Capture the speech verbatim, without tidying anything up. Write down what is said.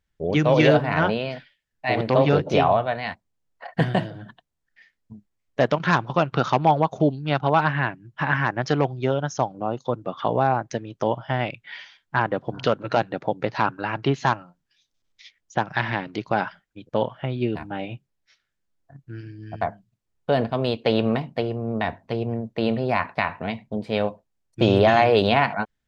โหเยิ้มโต๊ะเยเยิ้มเนาะอะขนาดนี้ได้โอ้โต๊ะเป็นโต๊ะก๋วยเตี๋ยเยอะจริงวแล้วปะเนี่ยเออแต่ต้องถามเขาก่อนเผื่อเขามองว่าคุ้มเนี่ยเพราะว่าอาหารอาหารน่าจะลงเยอะนะสองร้อยคนบอกเขาว่าจะมีโต๊ะให้อ่าเดี๋ยวผมจดไว้ก่อนเดี๋ยวผมไปถามร้านที่สั่งสั่งอาหารดีกว่ามีโต๊ะให้ยืมไหมครับอืแล้วแบบมเพื่อนเขามีธีมไหมธีมแบบธีมธีมที่อยากจัดไหมคุณเชลสีมีมี อะไรอย่างเงี้ย